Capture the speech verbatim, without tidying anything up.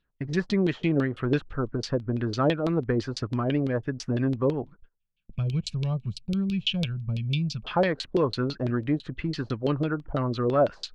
Existing machinery for this purpose had been designed on the basis of mining methods then in vogue, by which the rock was thoroughly shattered by means of high explosives and reduced to pieces of one hundred pounds or less.